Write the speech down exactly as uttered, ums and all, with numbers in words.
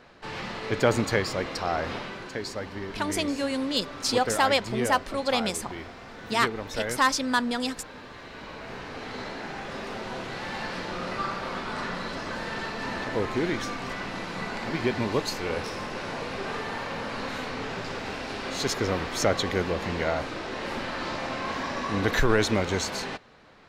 It doesn't taste like Thai. It tastes like Vietnamese. 평생 교육 및 지역 사회 봉사 프로그램에서 약 백사십만 명의 학생 Oh, cuties. I'll be getting the looks today. It's just because I'm such a good-looking guy. And the charisma just